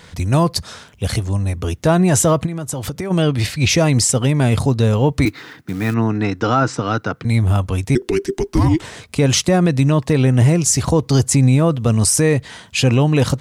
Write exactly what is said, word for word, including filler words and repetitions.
מדינות לכיוון בריטניה. שר הפנים הצרפתי אומר בפגישה עם שרים מהאיחוד האירופי, ממנו נעדרה שרת הפנים הבריטית, כי על שתי המדינות לנהל שיחות רציניות בנושא שלום לחטופים